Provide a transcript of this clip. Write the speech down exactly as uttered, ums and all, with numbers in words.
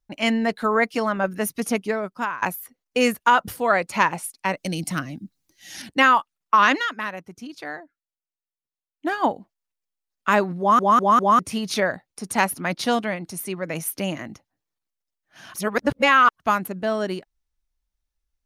in the curriculum of this particular class is up for a test at any time. Now, I'm not mad at the teacher. No, I want, want, want, want the teacher to test my children to see where they stand. So with the responsibility